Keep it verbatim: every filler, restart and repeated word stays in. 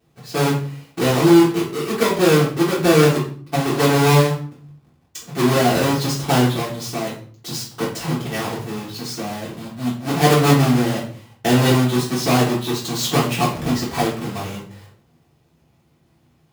So yeah, I mean, it, it got there, it got there as it, as it went along. But yeah, there was just times where I just like, just got taken out of it. It was just like, you, you, you had a win in there, and then you just decided just to scrunch up a piece of paper in my ear.